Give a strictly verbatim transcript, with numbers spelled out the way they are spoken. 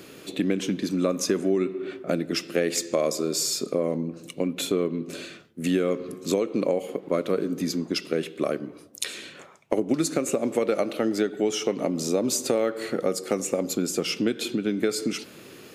Die Menschen in diesem Land sehr wohl eine Gesprächsbasis. Und wir sollten auch weiter in diesem Gespräch bleiben. Auch im Bundeskanzleramt war der Andrang sehr groß, schon am Samstag, als Kanzleramtsminister Schmidt mit den Gästen